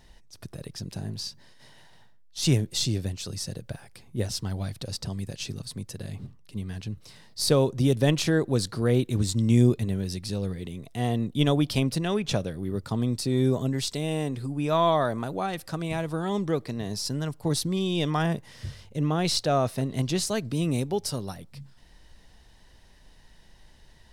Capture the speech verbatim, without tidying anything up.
It's pathetic sometimes. She she eventually said it back. Yes, my wife does tell me that she loves me today. Can you imagine? So the adventure was great. It was new and it was exhilarating. And, you know, we came to know each other. We were coming to understand who we are, and my wife coming out of her own brokenness. And then, of course, me and my and my stuff. And, and just like being able to like